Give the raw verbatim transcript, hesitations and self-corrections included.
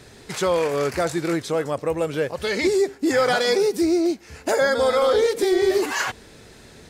Čo každý druhý človek má problém, že... A to je hit! Hemoroidy! Hemoroidy!